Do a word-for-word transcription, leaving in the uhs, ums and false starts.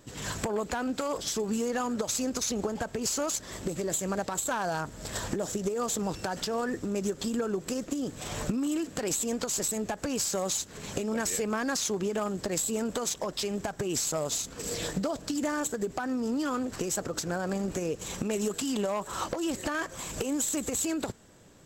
Por lo tanto, subieron doscientos cincuenta pesos desde la semana pasada. Los fideos mostachol medio kilo Luchetti, mil trescientos sesenta pesos. En una semana subieron trescientos ochenta pesos. Dos tiras de pan miñón, que es aproximadamente medio kilo, hoy está en setecientos